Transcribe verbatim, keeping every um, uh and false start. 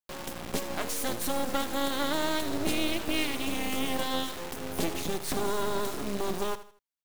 عکس تو بغل میگیرم، فکر تو